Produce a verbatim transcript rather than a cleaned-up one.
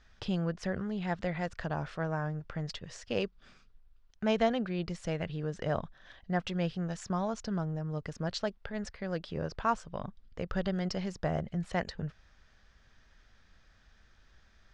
king would certainly have their heads cut off for allowing the prince to escape. They then agreed to say that he was ill, and after making the smallest among them look as much like Prince Curlicue as possible, they put him into his bed and sent to inform